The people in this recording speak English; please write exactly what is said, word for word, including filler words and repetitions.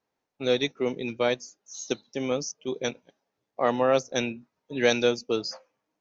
Laodicea invites Septimus to an amorous and rendezvous.